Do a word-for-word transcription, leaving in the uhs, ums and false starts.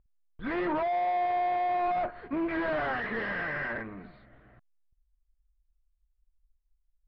Leroy Jenkins!